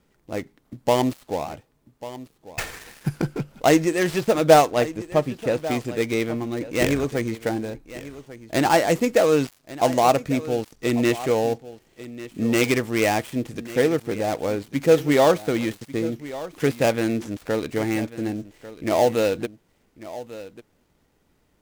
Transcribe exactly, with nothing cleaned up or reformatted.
like Bomb Squad. Bomb Squad. Like, there's just something about like this puffy chest piece that they gave him. I'm like, yeah, he looks like he's trying to. Yeah, he looks like he's. And I, I think that was a lot of people's initial negative reaction to the trailer for that was because we are so used to seeing Chris Evans and Scarlett Johansson and you know all the, you know all the.